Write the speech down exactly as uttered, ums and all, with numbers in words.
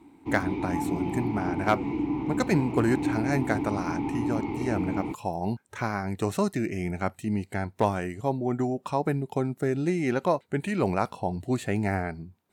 การไต่สวนขึ้นมานะครับมันก็เป็นกลยุทธ์ทางด้านการตลาดที่ยอดเยี่ยมนะครับของทางโจโซจือเองนะครับที่มีการปล่อยข้อมูลดูเขาเป็นคนเฟรนลี่แล้วก็เป็นที่หลงรักของผู้ใช้งาน